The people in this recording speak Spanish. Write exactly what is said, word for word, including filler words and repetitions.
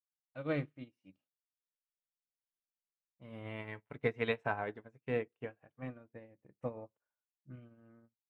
Algo difícil, eh, porque sí le sabe, yo pensé que que iba a ser menos de de todo. Mm.